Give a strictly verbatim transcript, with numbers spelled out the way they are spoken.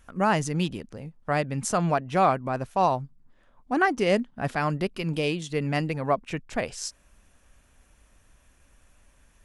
rise immediately, for I had been somewhat jarred by the fall. When I did, I found Dick engaged in mending a ruptured trace.